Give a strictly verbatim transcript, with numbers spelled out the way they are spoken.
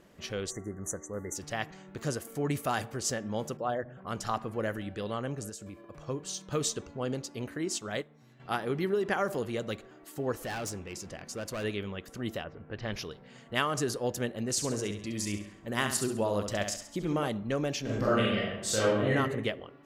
chose to give him such low base attack because of forty-five percent multiplier on top of whatever you build on him, because this would be a post post deployment increase, right? Uh, it would be really powerful if he had like four thousand base attack, so that's why they gave him like three thousand potentially. Now onto his ultimate, and this one is a doozy, an absolute wall of text. Keep in mind, no mention of burning it, so you're not going to get one.